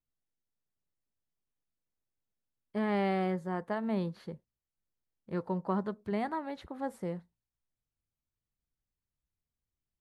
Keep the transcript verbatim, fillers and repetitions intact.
É, exatamente. Eu concordo plenamente com você.